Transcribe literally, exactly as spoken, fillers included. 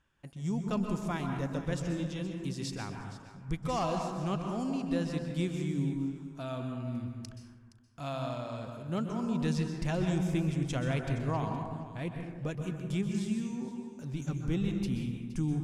And you come to find that the best religion is Islam, because not only does it give you um, uh, not only does it tell you things which are right and wrong, right, but it gives you the ability to